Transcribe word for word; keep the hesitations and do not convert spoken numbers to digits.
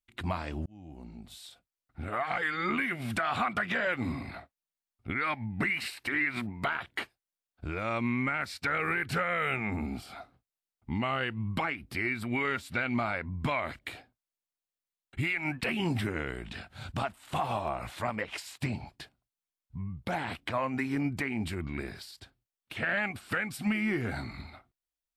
my wounds. I live to hunt again. The beast is back. The master returns. My bite is worse than my bark. Endangered, but far from extinct. Back on the endangered list. Can't fence me in.